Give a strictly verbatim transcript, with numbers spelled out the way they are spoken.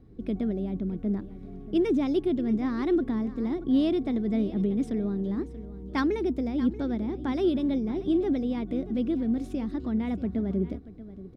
ஜல்லிக்கட்டு விளையாட்டு மட்டும்தான். இந்த ஜல்லிக்கட்டு வந்து ஆரம்ப காலத்தில் ஏறு தழுவுதல் அப்படின்னு சொல்லுவாங்களாம். தமிழகத்தில் இப்போ வர பல இடங்களில் இந்த விளையாட்டு வெகு விமர்சையாக கொண்டாடப்பட்டு வருது.